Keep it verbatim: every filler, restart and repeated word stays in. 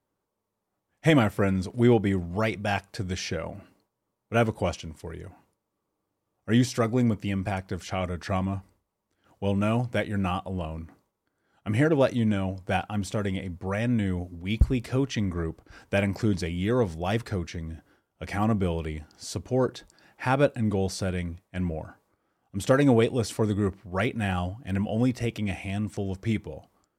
Hey, my friends, we will be right back to the show. But I have a question for you. Are you struggling with the impact of childhood trauma? Well, know that you're not alone. I'm here to let you know that I'm starting a brand new weekly coaching group that includes a year of live coaching, accountability, support, habit and goal setting, and more. I'm starting a waitlist for the group right now, and I'm only taking a handful of people.